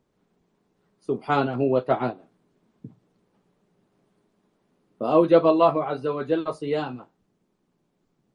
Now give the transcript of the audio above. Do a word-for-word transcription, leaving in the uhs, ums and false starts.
سبحانه وتعالى. فأوجب الله عز وجل صيامه